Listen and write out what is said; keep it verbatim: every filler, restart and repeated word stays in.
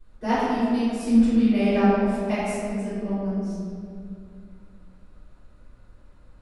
That evening seemed to be made up of exquisite moments.